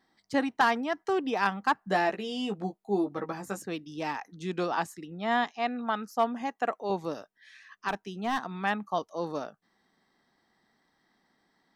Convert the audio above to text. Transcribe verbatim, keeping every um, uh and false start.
Ceritanya tuh diangkat dari buku berbahasa Swedia. Judul aslinya En man som heter Ove. Artinya A Man Called Ove.